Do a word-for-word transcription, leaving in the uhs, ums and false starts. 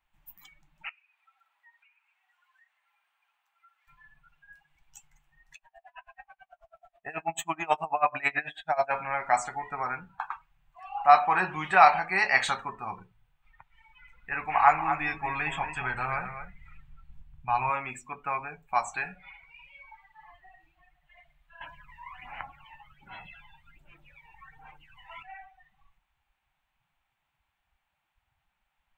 এরকম ছুরি অথবা ব্লেডের সাহায্যে আপনারা কাজটা করতে পারেন। তারপরে দুইটা আঠাকে একসাথে করতে হবে। এরকম আঙ্গুল দিয়ে করলেই সবচেয়ে বেটার হয়। ভালোভাবে মিক্স করতে হবে ফার্স্টে।